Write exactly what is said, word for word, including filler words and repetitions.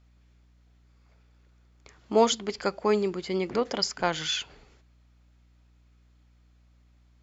может быть какой нибудь анекдот расскажешь